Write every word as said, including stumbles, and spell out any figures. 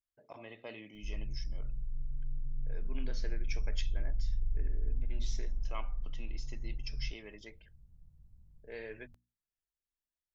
Amerika ile yürüyeceğini düşünüyorum. Bunun da sebebi çok açık ve net. Birincisi Trump, Putin'in istediği birçok şeyi verecek. Ve